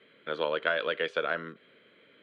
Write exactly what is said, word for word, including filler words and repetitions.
as well. Like I like I said, I'm